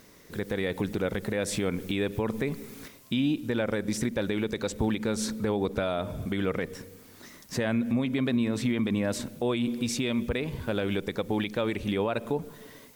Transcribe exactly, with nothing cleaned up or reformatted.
Secretaría de Cultura, Recreación y Deporte y de la Red Distrital de Bibliotecas Públicas de Bogotá, Bibliored. Sean muy bienvenidos y bienvenidas hoy y siempre a la Biblioteca Pública Virgilio Barco,